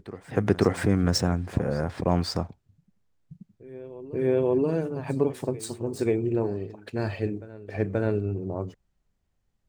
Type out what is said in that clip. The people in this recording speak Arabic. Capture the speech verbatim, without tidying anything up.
تروح فين تحب تروح مثلا فين في مثلا في فرنسا؟ في فرنسا؟ إيه إيه والله أنا أحب والله أروح أنا أحب أروح فرنسا. فرنسا فرنسا جميلة جميلة وأكلها وأكلها حلو. حلو. بحب أنا المعجبات